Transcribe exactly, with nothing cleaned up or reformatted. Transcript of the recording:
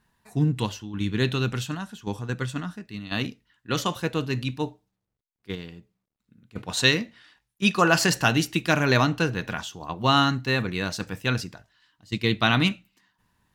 Junto a su libreto de personaje, su hoja de personaje, tiene ahí los objetos de equipo que, que posee y con las estadísticas relevantes detrás, su aguante, habilidades especiales y tal. Así que para mí